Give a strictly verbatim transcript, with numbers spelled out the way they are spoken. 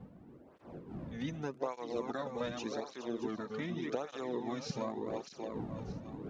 Він недбало забрав меч із Ахилової руки й дав його славу.